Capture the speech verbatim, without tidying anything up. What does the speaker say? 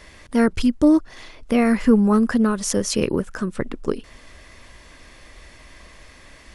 There are people there whom one could not associate with comfortably.